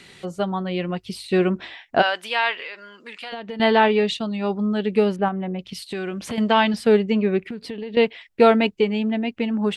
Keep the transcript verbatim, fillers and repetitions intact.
zaman ayırmak istiyorum. Ee, Diğer em, ülkelerde neler yaşanıyor bunları gözlemlemek istiyorum. Senin de aynı söylediğin gibi kültürleri görmek, deneyimlemek benim